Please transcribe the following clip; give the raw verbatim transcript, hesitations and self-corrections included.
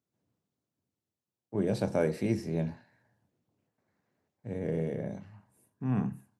Uy, esa está difícil. Eh, hmm.